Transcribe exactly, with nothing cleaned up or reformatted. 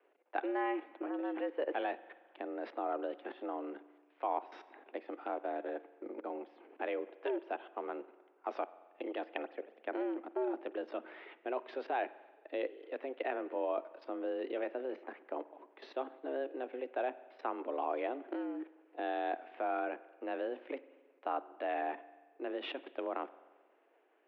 Nej, nej, men precis. Eller kan snarare bli kanske någon fas, liksom övergångsperiod, typ mm. så här. Ja, men alltså ganska naturligt kan mm. att, att det blir så. Men också så här, eh, jag tänker även på, som vi, jag vet att vi snackade om också när vi, när vi flyttade, sambolagen. Mm. Eh, för när vi flyttade, när vi köpte våran